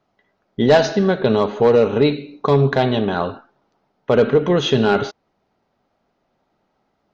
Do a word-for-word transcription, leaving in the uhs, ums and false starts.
Llàstima que no fóra ric com Canyamel, per a proporcionar-se